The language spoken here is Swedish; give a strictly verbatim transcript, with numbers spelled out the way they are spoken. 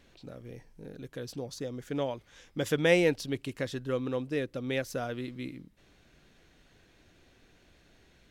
när vi lyckades nå semifinal. Men för mig är inte så mycket kanske drömmen om det, utan mer så här vi, vi